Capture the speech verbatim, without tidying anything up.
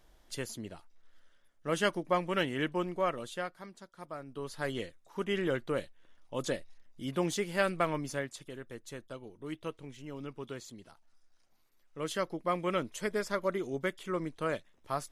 제스입니다. 러시아 국방부는 일본과 러시아 캄차카반도 사이의 쿠릴 열도에 어제 이동식 해안방어미사일 체계를 배치했다고 로이터 통신이 오늘 보도했습니다. 러시아 국방부는 최대 사거리 오백 킬로미터의 바스트